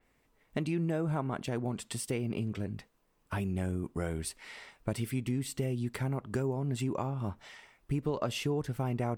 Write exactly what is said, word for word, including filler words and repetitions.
And you know how much I want to stay in England. I know, Rose, but if you do stay, you cannot go on as you are. People are sure to find out